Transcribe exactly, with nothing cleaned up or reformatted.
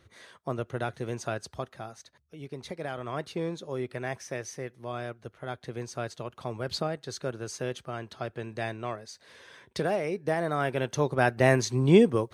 on the Productive Insights podcast. You can check it out on iTunes, or you can access it via the productive insights dot com website. Just go to the search bar and type in Dan Norris. Today, Dan and I are going to talk about Dan's new book,